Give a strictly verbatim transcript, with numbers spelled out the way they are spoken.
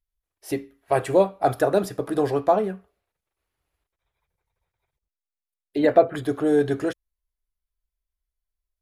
C'est, enfin, tu vois, Amsterdam, c'est pas plus dangereux que Paris, hein. Et il n'y a pas plus de, clo- de cloches.